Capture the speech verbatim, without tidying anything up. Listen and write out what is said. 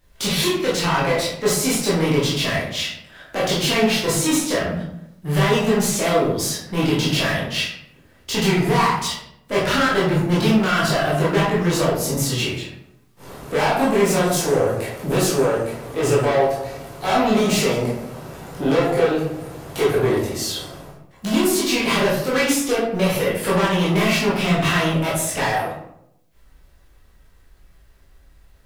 To hit the target, the system needed to change. But to change the system, they themselves needed to change. To do that, they partnered with Nadine Marta of the Rapid Results Institute. Rapid Results work, this work, is about unleashing local capabilities. The Institute had a three-step method for running a national campaign at scale.